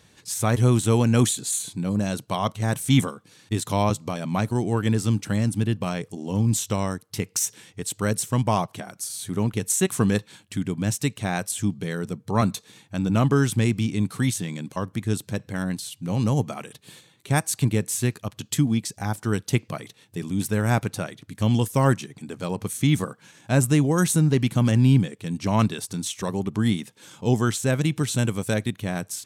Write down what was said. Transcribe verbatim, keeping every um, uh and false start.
Cytozoonosis, known as bobcat fever, is caused by a microorganism transmitted by Lone Star ticks. It spreads from bobcats, who don't get sick from it, to domestic cats who bear the brunt, and the numbers may be increasing, in part because pet parents don't know about it. Cats can get sick up to two weeks after a tick bite. They lose their appetite, become lethargic, and develop a fever. As they worsen, they become anemic and jaundiced and struggle to breathe. Over seventy percent of affected cats